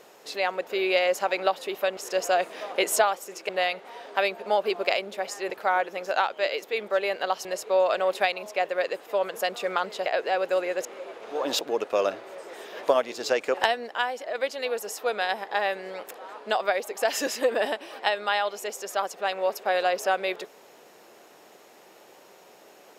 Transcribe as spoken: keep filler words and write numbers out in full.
Actually, I'm with a few years, having lottery funster, so it started to get having more people get interested in the crowd and things like that. But it's been brilliant the last in the sport and all training together at the Performance Centre in Manchester, up there with all the others. What in water polo inspired you to take up? Um, I originally was a swimmer, um, not a very successful swimmer. Um, my older sister started playing water polo, so I moved.